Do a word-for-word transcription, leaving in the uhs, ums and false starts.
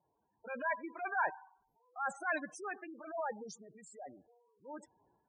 Продать, не продать. А сами, ты чего это не продавать будешь на крестьяне? Ну,